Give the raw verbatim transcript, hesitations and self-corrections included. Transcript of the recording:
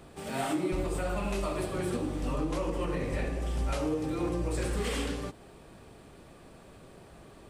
আমি খচৰাখন পাব্লিছ কৰিছোঁ নৱেম্বৰৰ ওঠৰ তাৰিখে আৰু প্ৰচেছটো